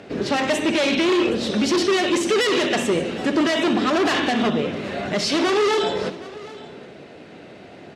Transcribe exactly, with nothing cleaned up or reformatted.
সরকার থেকে এইটাই বিশেষ করে স্টুডেন্টের কাছে যে তোমরা একজন ভালো ডাক্তার হবে সেবামূলক